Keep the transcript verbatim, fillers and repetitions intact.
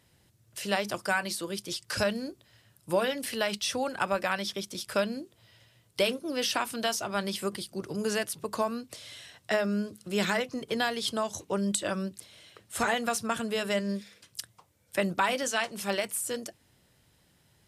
vielleicht auch gar nicht so richtig können, wollen vielleicht schon, aber gar nicht richtig können, denken, wir schaffen das, aber nicht wirklich gut umgesetzt bekommen. Ähm, wir halten innerlich noch und ähm, vor allem, was machen wir, wenn, wenn beide Seiten verletzt sind?